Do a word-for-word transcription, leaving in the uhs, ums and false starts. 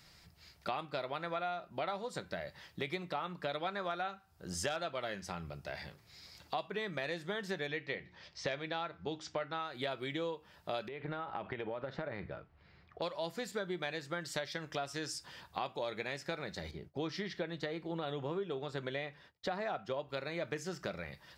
کام کروانے والا بڑا ہو سکتا ہے لیکن کام کروانے والا زیادہ بڑا انسان بنتا ہے۔ اپنے مینجمنٹ سے ریلیٹڈ سیمینار، بکس پڑھنا یا ویڈیو دیکھنا آپ کے لیے بہت اچھا رہے گا۔ اور آفس میں بھی مینجمنٹ سیشن کلاسز آپ کو آرگنائز کرنے چاہیے۔ کوشش کرنی چاہیے کہ ان انوبھوی لوگوں سے ملیں، چاہے آپ جاب کر رہے ہیں یا بزنس کر رہے ہیں،